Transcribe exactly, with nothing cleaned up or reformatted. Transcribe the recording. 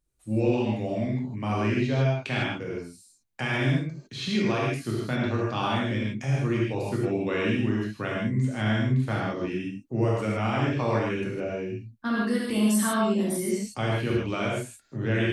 Wollongong, Malaysia campus. And she likes to spend her time in every possible way with friends and family. What's an I? How are you today? I'm good, thanks. How are you, Aziz? I feel blessed, very